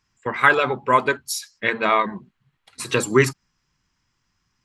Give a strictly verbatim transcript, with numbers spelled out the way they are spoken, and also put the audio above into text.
for high-level products and um, such as whisk